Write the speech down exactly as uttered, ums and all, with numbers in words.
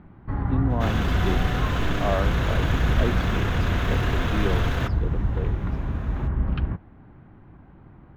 Inline skates are like ice skates, but with wheels instead of blades.